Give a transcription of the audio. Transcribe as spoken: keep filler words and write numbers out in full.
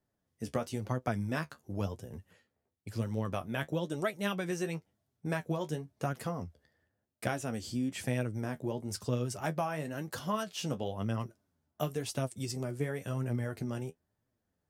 is brought to you in part by Mack Weldon. You can learn more about Mack Weldon right now by visiting mack weldon dot com. Guys, I'm a huge fan of Mack Weldon's clothes. I buy an unconscionable amount of their stuff using my very own American money.